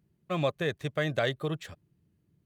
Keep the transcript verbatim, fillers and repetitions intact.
ମତେ ଏଥିପାଇଁ ଦାୟୀ କରୁଛ